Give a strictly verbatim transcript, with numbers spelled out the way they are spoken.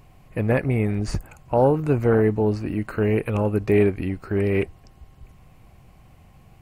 And that means all of the variables that you create and all the data that you create